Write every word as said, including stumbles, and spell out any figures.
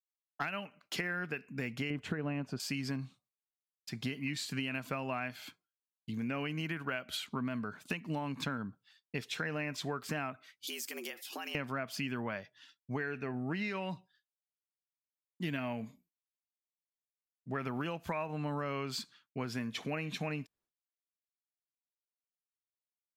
I don't care that they gave Trey Lance a season to get used to the N F L life, even though he needed reps. Remember, think long term. If Trey Lance works out, he's going to get plenty of reps either way. Where the real, you know, where the real problem arose was in twenty twenty.